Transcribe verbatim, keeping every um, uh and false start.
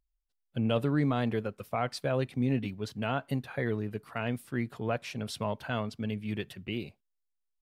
Another reminder that the Fox Valley community was not entirely the crime-free collection of small towns many viewed it to be.